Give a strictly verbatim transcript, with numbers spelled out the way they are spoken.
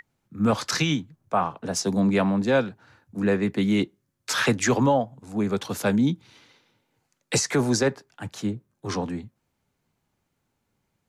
meurtri par la Seconde Guerre mondiale. Vous l'avez payé très durement, vous et votre famille. Est-ce que vous êtes inquiet aujourd'hui ?